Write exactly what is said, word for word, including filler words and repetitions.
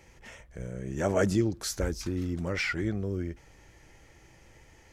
Я водил, кстати, и машину, и...